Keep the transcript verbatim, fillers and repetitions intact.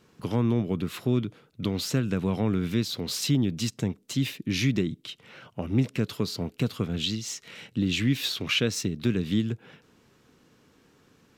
Grand nombre de fraudes, dont celle d'avoir enlevé son signe distinctif judaïque. En mille quatre cent quatre-vingt-dix, les Juifs sont chassés de la ville.